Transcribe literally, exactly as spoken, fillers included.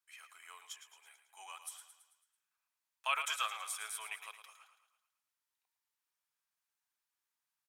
ひゃくよんじゅうごねんごがつ、パルチザンが戦争に勝った。